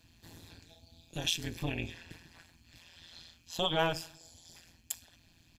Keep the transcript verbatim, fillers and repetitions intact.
That should be plenty. So guys,